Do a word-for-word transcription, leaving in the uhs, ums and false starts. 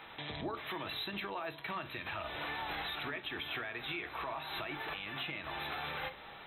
Work from a centralized content hub. Stretch your strategy across sites and channels.